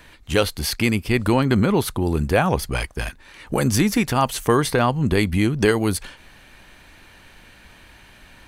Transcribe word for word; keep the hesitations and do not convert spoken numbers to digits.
Just a skinny kid going to middle school in Dallas back then. When Z Z Top's first album debuted, there was